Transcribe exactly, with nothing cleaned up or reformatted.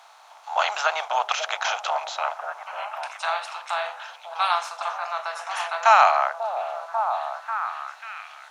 Moim zdaniem było troszeczkę krzywdzące. Mhm. Chciałeś tutaj balansu trochę nadać tej sprawie? Tak.